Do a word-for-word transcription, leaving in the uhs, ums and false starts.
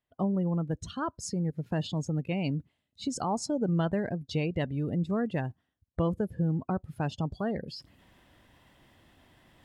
only one of the top senior professionals in the game, she's also the mother of J W and Georgia, both of whom are professional players.